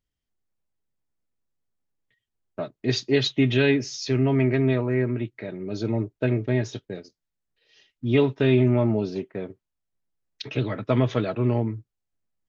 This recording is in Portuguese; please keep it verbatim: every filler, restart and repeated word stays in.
Pronto, Este, este D J, se eu não me engano, ele é americano, mas eu não tenho bem a certeza. E ele tem uma música, que agora está-me a falhar o nome,